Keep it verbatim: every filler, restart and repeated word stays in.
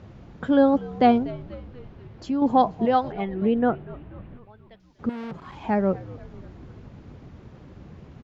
Cleo Tang, Chew Hock Leong, and Renard Montague Harrod.